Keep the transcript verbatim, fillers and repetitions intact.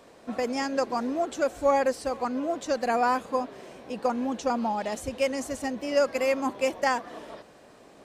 Empeñando con mucho esfuerzo, con mucho trabajo y con mucho amor. Así que en ese sentido creemos que esta